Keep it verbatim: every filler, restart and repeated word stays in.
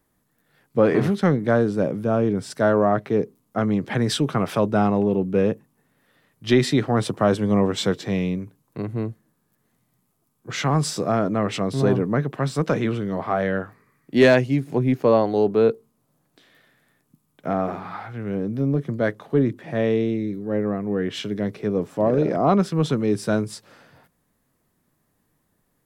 But mm-hmm. if we're talking guys that valued and skyrocket, I mean, Penny Sewell kind of fell down a little bit. J C Horn surprised me going over Surtain. Mm-hmm. Rashawn, uh, not Rashawn Slater. Mm-hmm. Micah Parsons, I thought he was going to go higher. Yeah, he he fell down a little bit. Uh, and then looking back, Kwity Paye right around where he should have gone. Caleb Farley. Yeah. Honestly, must have made sense.